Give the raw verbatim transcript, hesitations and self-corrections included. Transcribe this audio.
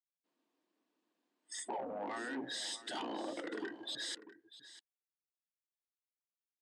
Four stars.